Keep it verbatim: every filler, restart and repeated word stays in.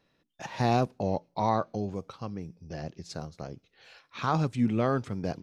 have or are overcoming that, it sounds like. How have you learned from that